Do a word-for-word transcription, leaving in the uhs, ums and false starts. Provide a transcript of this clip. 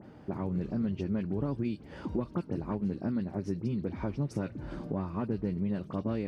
العون الأمن جمال بوراوي وقتل عون الأمن عز الدين بالحاج نصر وعدد من القضايا